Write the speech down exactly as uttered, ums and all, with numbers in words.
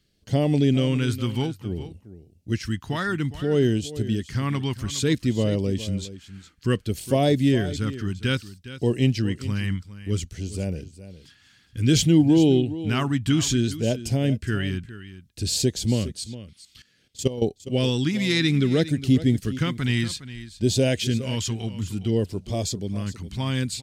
commonly known as the Volk Rule, which required employers to be accountable for safety violations for up to five years after a death or injury claim was presented. And this new rule now reduces that time period to six months. So, while alleviating the record-keeping for companies, this action also opens the door for possible noncompliance